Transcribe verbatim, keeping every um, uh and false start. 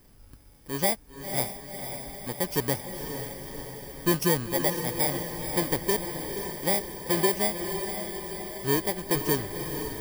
Giác một cách triệt để, tuyên truyền vận động bà con không tập kết rác, không đốt rác dưới các công trình